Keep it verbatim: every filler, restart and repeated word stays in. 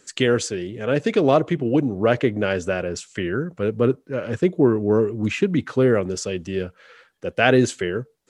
scarcity. And I think a lot of people wouldn't recognize that as fear, but, but I think we're, we're, we should be clear on this idea that that is fear.